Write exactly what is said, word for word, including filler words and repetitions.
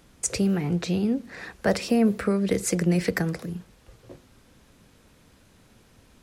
steam engine, but he improved it significantly.